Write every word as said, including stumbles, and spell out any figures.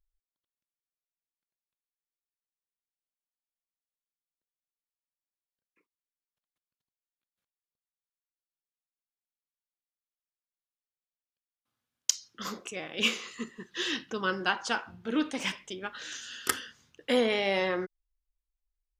Ok, domandaccia brutta e cattiva. Ehm,